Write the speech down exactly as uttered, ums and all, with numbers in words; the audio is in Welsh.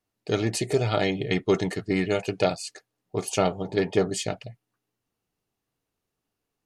Dylid sicrhau ei bod yn cyfeirio at y dasg wrth drafod eu dewisiadau